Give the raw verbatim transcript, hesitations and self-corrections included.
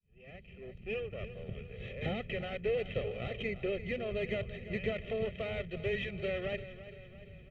The actual build-up over there. How can I do it, though? I can't do it. You know, they got, you got four or five divisions there, right?